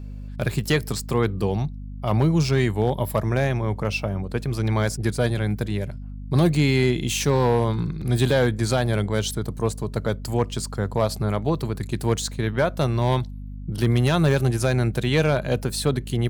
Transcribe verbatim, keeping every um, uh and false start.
Архитектор строит дом, а мы уже его оформляем и украшаем. Вот этим занимается дизайнер интерьера. Многие еще наделяют дизайнера, говорят, что это просто вот такая творческая классная работа, вы такие творческие ребята, но для меня, наверное, дизайн интерьера — это все-таки не